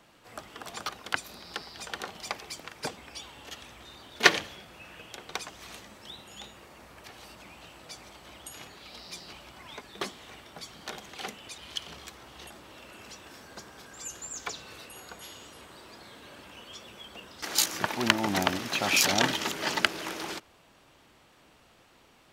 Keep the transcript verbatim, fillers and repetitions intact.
Płyną na czasie.